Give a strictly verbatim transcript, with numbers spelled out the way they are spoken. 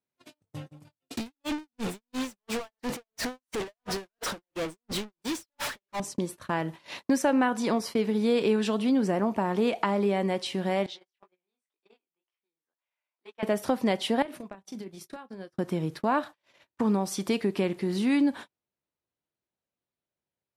Mistral. Nous sommes mardi onze février et aujourd'hui nous allons parler aléas naturels, gestion des risques et des crises. Les catastrophes naturelles font partie de l'histoire de notre territoire. Pour n'en citer que quelques-unes,